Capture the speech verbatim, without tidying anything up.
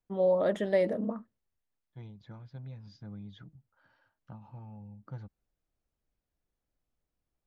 膜之类的吗？对，主要是面试为主，然后各种